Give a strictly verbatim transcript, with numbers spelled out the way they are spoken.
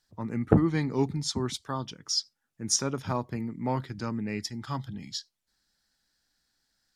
on improving open source projects instead of helping market-dominating companies.